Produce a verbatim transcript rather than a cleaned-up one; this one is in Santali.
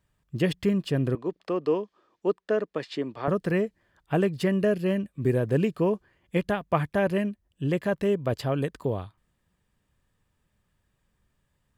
ᱡᱟᱥᱴᱤᱱ ᱪᱚᱱᱫᱨᱚᱜᱩᱯᱛᱚ ᱫᱚ ᱩᱛᱛᱚᱨᱼᱯᱚᱥᱪᱤᱢ ᱵᱷᱟᱨᱚᱛ ᱨᱮ ᱟᱞᱮᱠᱡᱟᱱᱰᱟᱨ ᱨᱮᱱ ᱵᱤᱨᱟᱹᱫᱟᱹᱞᱤ ᱠᱚ ᱮᱴᱟᱜ ᱯᱟᱦᱴᱟ ᱨᱮᱱ ᱞᱮᱠᱟᱛᱮᱭ ᱵᱟᱪᱷᱟᱣ ᱞᱮᱫ ᱠᱚᱣᱟ ᱾